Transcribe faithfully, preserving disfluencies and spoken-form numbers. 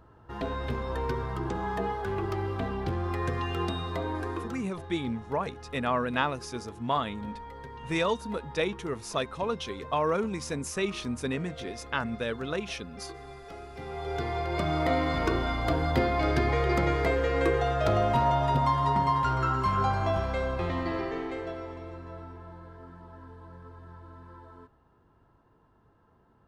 We have been right in our analysis of mind. The ultimate data of psychology are only sensations and images and their relations.